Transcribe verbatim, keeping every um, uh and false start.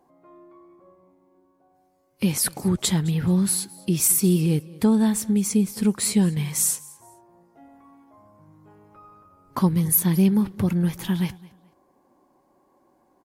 Escucha mi voz y sigue todas mis instrucciones. Comenzaremos por nuestra respiración.